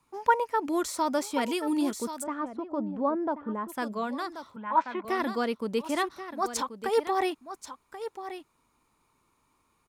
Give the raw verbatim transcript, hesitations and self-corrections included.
कम्पनीका बोर्ड सदस्यहरूले उनीहरूको चासोको द्वन्द्व खुलासा गर्न अस्वीकार गरेको देखेर म छक्कै परेँ।